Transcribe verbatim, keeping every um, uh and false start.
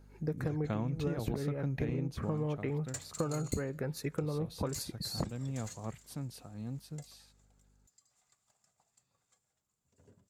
The committee was very active in promoting Ronald Reagan's economic policies. Academy of Arts and Sciences.